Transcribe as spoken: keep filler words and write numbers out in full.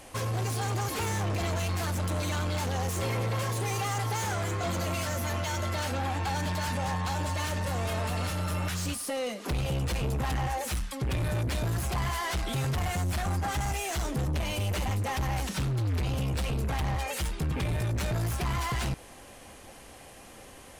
When the sun goes down, gonna wake up for two young lovers. Straight out of town, over the hills and undercover, undercover, undercover. She said, green, green grass, blue, blue sky. You let nobody on the day that I die. Green, green grass, blue, blue sky.